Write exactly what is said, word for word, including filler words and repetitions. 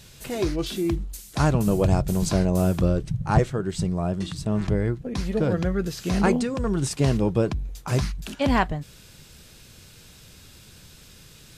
Okay, well, she... I don't know what happened on Saturday Night Live, but I've heard her sing live, and she sounds very Wait, you don't good. remember the scandal? I do remember the scandal, but I... It happened.